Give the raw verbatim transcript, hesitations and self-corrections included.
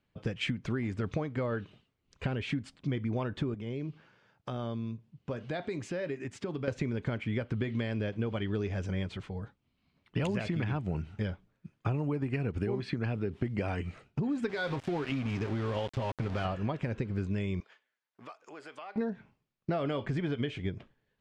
that shoot threes. Their point guard kind of shoots maybe one or two a game. Um, but that being said, it, it's still the best team in the country. You got the big man that nobody really has an answer for. They always Zach seem Edey. to have one. Yeah. I don't know where they get it, but they well, always seem to have that big guy. Who was the guy before Edey that we were all talking about? And why can't I think of his name? Was it Wagner? No, no, because he was at Michigan.